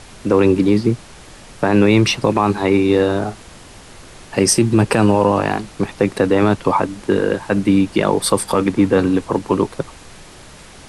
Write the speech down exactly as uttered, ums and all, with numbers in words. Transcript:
دوري إنجليزي. فإنه يمشي طبعا هي هيسيب مكان وراه، يعني محتاج تدعيمات وحد حد يجي أو صفقة جديدة لليفربول وكده.